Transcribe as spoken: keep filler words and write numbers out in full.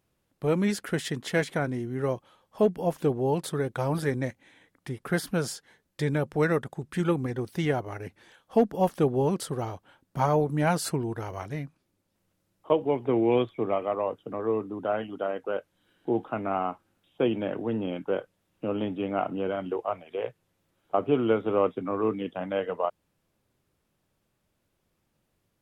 Burmese Christian Church ကနေပြီးတော့ Hope of the World ဆိုတဲ့ခေါင်းစဉ်နဲ့ဒီ Christmas dinner ပွဲတော်တစ်ခုပြုလုပ်မယ်လို့သိရပါတယ် Hope of the World ဆိုတာဘာကိုများဆိုလိုတာပါလဲ Hope of the World ဆိုတာကတော့ကျွန်တော်တို့လူတိုင်းလူတိုင်းအတွက်ကိုယ်ခန္ဓာစိတ်နဲ့ဝိညာဉ်အတွက်ညှို့လင့်ခြင်းကအများအားလိုအပ်နေတယ်။ဘာဖြစ်လို့လဲဆိုတော့ကျွန်တော်တို့နေထိုင်တဲ့ကမ္ဘာ